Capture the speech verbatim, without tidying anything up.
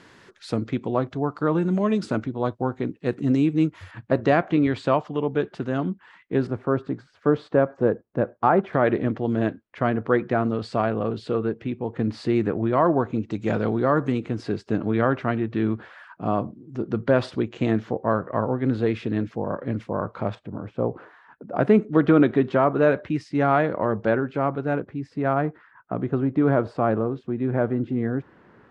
Some people like to work early in the morning. Some people like working in, in the evening. Adapting yourself a little bit to them is the first first step that that I try to implement, trying to break down those silos so that people can see that we are working together, we are being consistent, we are trying to do uh, the, the best we can for our, our organization and for our, and for our customers. So I think we're doing a good job of that at P C I, or a better job of that at P C I, uh, because we do have silos, we do have engineers.